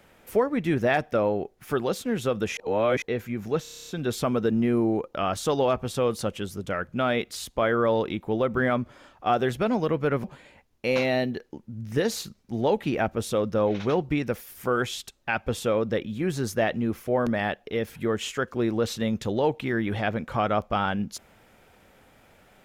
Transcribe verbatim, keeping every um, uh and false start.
Before we do that, though, for listeners of the show, if you've listened to some of the new uh, solo episodes, such as The Dark Knight, Spiral, Equilibrium, uh, there's been a little bit of... And this Loki episode, though, will be the first episode that uses that new format if you're strictly listening to Loki or you haven't caught up on